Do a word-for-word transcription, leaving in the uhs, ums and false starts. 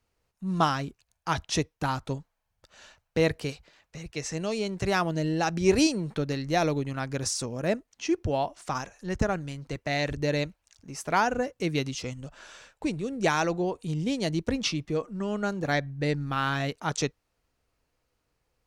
mai accettato. Perché? Perché se noi entriamo nel labirinto del dialogo di un aggressore, ci può far letteralmente perdere, distrarre e via dicendo. Quindi un dialogo in linea di principio non andrebbe mai accettato.